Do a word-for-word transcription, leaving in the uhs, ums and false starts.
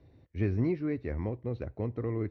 že znižujete hmotnosť a kontrolujete